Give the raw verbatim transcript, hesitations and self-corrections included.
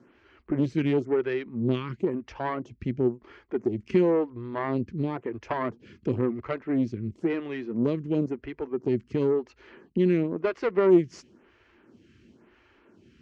produce videos where they mock and taunt people that they've killed, mock and taunt the home countries and families and loved ones of people that they've killed. You know, that's a very